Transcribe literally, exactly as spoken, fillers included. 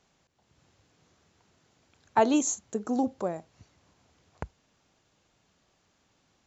алиса ты глупая